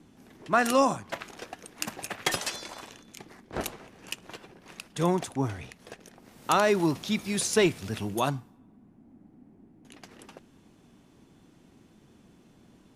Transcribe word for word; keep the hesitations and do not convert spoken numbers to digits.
My lord! Don't worry. I will keep you safe, little one.